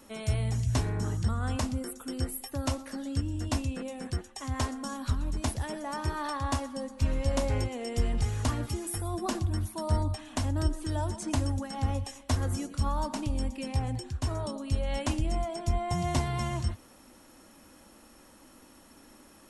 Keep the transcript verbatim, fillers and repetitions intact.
My mind is crystal clear and my heart is alive again. I feel so wonderful and I'm floating away 'cause you called me again. Oh yeah, yeah.